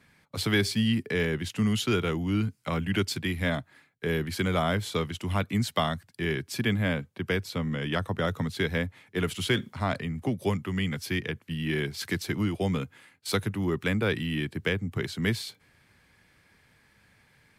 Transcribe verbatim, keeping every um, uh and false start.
Og så vil jeg sige, øh, hvis du nu sidder derude og lytter til det her, øh, vi sender live, så hvis du har et indspark øh, til den her debat, som øh, Jakob og jeg kommer til at have, eller hvis du selv har en god grund, du mener til, at vi øh, skal tage ud i rummet, så kan du øh, blande dig i debatten på sms